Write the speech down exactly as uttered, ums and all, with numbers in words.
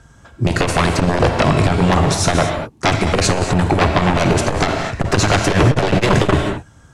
mikrofonit ja muut, että on ikään kuin mahdollista saada tarkempi resoluuttinen kuva palveluista, että, että sä katselee yhdelle